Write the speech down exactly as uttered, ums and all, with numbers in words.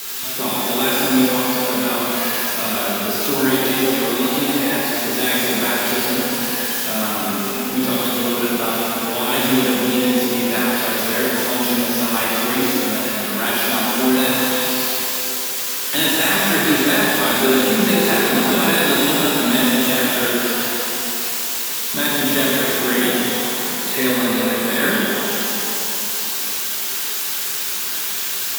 thought. The last time we talked about uh, the story that we were looking at was actually baptism. Um, we talked a little bit about why he would have needed to be baptized there. Function as the high priest and the rationale for that. And it's after he's baptized that a few things happen. Let's go ahead and look at Matthew chapter, Matthew chapter three, tail end of it there.